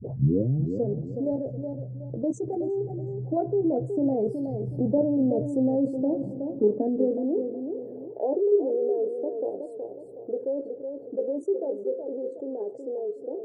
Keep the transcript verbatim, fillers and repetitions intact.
So here, basically, what we maximize, either we maximize the total revenue or we minimize the cost, because the basic objective is to maximize the